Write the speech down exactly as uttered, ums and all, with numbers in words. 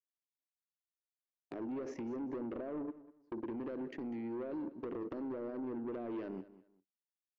Al día siguiente en Raw, su primera lucha individual, derrotando a Daniel Bryan.